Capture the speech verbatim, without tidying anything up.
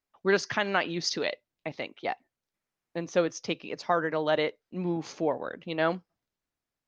we're just kind of not used to it, I think, yet. And so it's taking, it's harder to let it move forward, you know?